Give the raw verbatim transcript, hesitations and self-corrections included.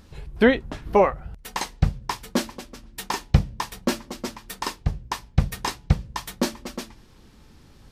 three, four.